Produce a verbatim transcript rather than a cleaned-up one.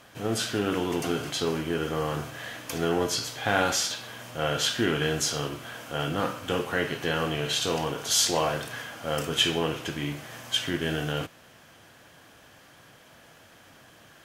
Unscrew it a little bit until we get it on, and then once it's passed, uh, screw it in some. Uh, not don't crank it down. You still want it to slide, uh, but you want it to be screwed in enough.